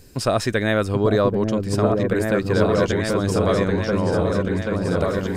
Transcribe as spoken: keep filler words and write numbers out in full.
sa asi tak najviac hovorí, alebo o čom tí samotní predstaviteľe, že vyslovene sa bavia možno